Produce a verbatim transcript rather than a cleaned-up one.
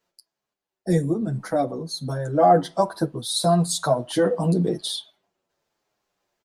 A woman travels by a large octopus sand sculpture on the beach.